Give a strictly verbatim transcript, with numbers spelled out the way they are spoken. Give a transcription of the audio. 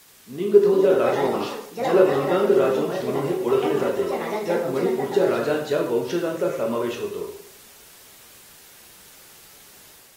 निंगथौजा राजवंश ज्याला गंगांग राजवंश म्हणूनही ओळखले जाते त्यात मणिपूरच्या राजांच्या वंशजांचा समावेश होतो.